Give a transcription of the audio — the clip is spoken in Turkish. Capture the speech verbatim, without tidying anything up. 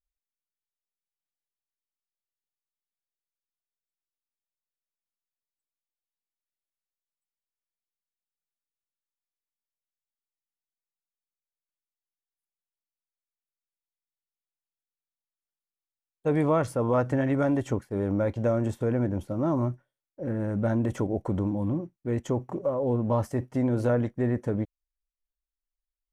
Tabii var. Sabahattin Ali'yi ben de çok severim. Belki daha önce söylemedim sana ama e, ben de çok okudum onu ve çok o bahsettiğin özellikleri tabii